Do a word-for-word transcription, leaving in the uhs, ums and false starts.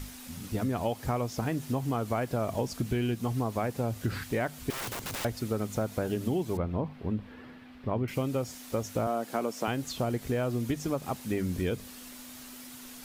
die haben ja auch Carlos Sainz nochmal weiter ausgebildet, nochmal weiter gestärkt, vielleicht zu seiner Zeit bei Renault sogar noch. Und ich glaube schon, dass, dass da Carlos Sainz, Charles Leclerc so ein bisschen was abnehmen wird.